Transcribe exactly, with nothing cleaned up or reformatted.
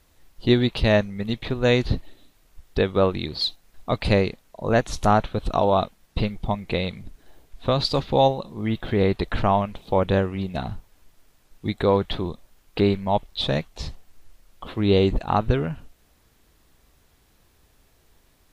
Here we can manipulate the values. Okay, let's start with our ping pong game. First of all, we create a ground for the arena. We go to Game Object, Create Other,